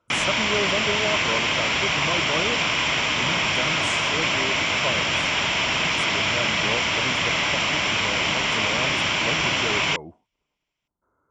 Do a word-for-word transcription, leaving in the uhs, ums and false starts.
Seven years underwater all the time. Look at my boy. And that dance sure did triumph. Seeing them brought down to the cockpit with their legs and arms, blunted Jericho.